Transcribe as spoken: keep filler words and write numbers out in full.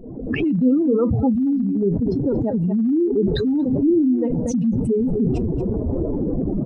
Tous les deux, on improvise une petite interview autour d'une activité que tu